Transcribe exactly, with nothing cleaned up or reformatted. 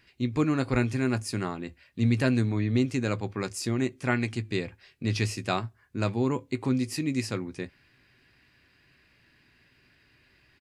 Impone una quarantena nazionale, limitando i movimenti della popolazione tranne che per necessità, lavoro e condizioni di salute.